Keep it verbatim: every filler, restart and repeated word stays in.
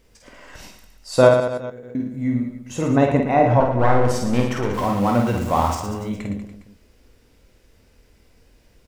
So you sort of make an ad hoc wireless network on one of the devices, and you can